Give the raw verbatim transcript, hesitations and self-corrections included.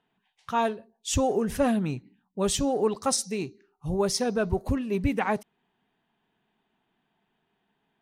قال سوء الفهم وسوء القصد هو سبب كل بدعة.